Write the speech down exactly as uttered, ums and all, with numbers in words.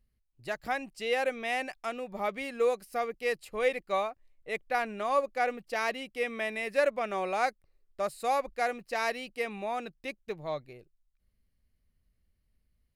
जखन चेयरमैन अनुभवी लोकसभकेँ छोड़ि कऽ एकटा नव कर्मचारीकेँ मैनेजर बनौलक तँ सभ कर्मचारीकेँ मन तिक्त भऽ गेल।